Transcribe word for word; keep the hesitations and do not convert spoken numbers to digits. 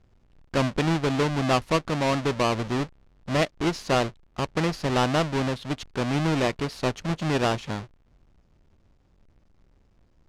Company ਵੱਲੋਂ ਮੁਨਾਫ਼ਾ ਕਮਾਉਣ ਦੇ ਬਾਵਜੂਦ ਮੈਂ ਇਸ ਸਾਲ ਆਪਣੇ ਸਾਲਾਨਾ ਬੋਨਸ ਵਿੱਚ ਕਮੀ ਨੂੰ ਲੈ ਕੇ ਸੱਚਮੁੱਚ ਨਿਰਾਸ਼ ਹਾਂ।